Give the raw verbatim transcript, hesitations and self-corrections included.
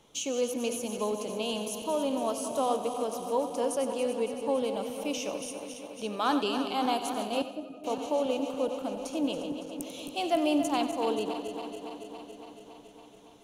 Issue is missing voter names. Polling was stalled because voters argued with polling officials, demanding an explanation for polling could continue. In the meantime, polling